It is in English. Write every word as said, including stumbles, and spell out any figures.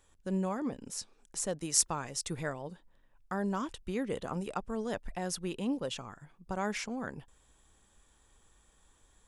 "The Normans," said these spies to Harold, "are not bearded on the upper lip as we English are, but are shorn."